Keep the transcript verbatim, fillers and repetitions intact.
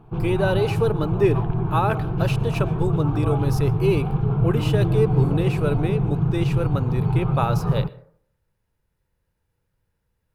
केदारेश्वर मंदिर आठ अष्टशंभु मंदिरों में से एक ओडिशा के भुवनेश्वर में मुक्तेश्वर मंदिर के पास है।